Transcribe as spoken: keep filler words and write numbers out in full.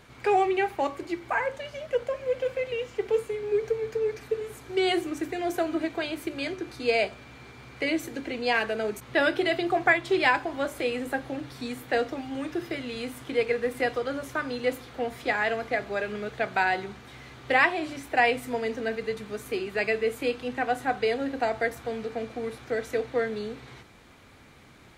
com a minha foto de parto, gente, eu tô muito feliz, tipo assim, muito, muito, muito feliz mesmo. Vocês têm noção do reconhecimento que é ter sido premiada na audição? Então eu queria vir compartilhar com vocês essa conquista, eu tô muito feliz, queria agradecer a todas as famílias que confiaram até agora no meu trabalho, pra registrar esse momento na vida de vocês, agradecer quem tava sabendo que eu tava participando do concurso, torceu por mim.